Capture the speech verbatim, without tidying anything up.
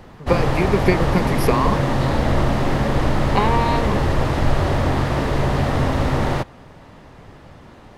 But do you have a favorite country song? Um,